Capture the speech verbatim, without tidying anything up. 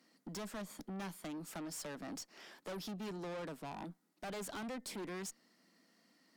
differeth nothing from a servant, though he be Lord of all, but is under tutors,